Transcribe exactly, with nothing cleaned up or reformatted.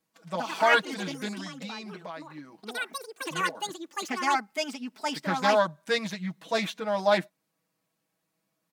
The, the heart that has been redeemed by you. Because there are things that you placed in our life. Because there are things that you placed in our life